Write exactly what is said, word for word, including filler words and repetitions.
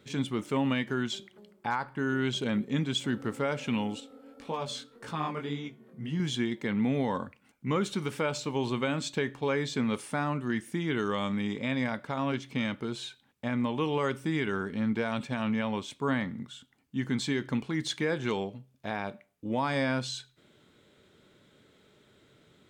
with filmmakers, actors, and industry professionals, plus comedy, music, and more. Most of the festival's events take place in the Foundry Theater on the Antioch College campus and the Little Art Theater in downtown Yellow Springs. You can see a complete schedule at Y S